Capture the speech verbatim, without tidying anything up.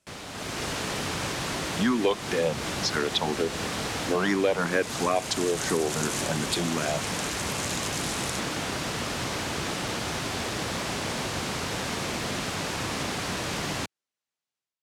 You look dead, Sarah told her. Marie let her head flop to her shoulder, and the two laughed.